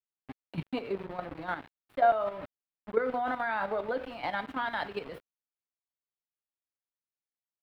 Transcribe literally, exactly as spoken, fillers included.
if you want to be honest. So we're going around, we're looking, and I'm trying not to get this